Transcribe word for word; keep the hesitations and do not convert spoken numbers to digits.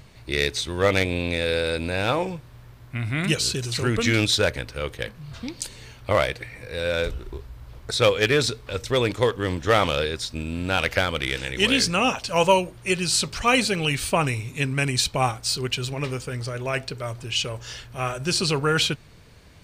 It's running uh, now? Mm-hmm. Yes, it is through open. June second. Okay. Mm-hmm. All right. Uh, so it is a thrilling courtroom drama. It's not a comedy in any way. It is not, although it is surprisingly funny in many spots, which is one of the things I liked about this show. Uh, this is a rare situation.